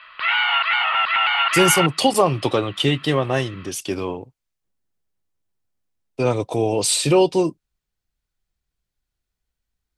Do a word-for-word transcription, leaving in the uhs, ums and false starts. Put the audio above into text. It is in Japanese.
全然その登山とかの経験はないんですけど、でなんかこう、素人